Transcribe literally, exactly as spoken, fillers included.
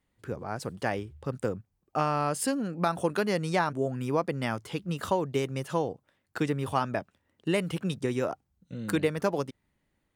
เผื่อว่าสนใจเพิ่มเติมเอ่อซึ่งบางคนก็จะนิยามวงนี้ว่าเป็นแนว technical death metal คือจะมีความแบบเล่นเทคนิคเยอะๆคือ death metal ปกติ